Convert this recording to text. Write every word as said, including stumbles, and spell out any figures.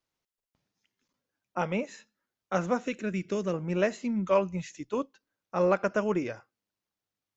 A més, es va fer creditor del mil·lèsim gol d'Institut en la categoria.